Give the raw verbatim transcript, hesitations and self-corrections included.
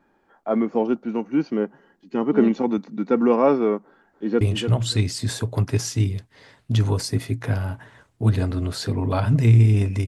à me forger de plus en plus, mais j'étais un peu comme une sorte de, de table rase euh, et j'a- Gente, não j'attendais. sei se isso acontecia de você ficar olhando no celular dele,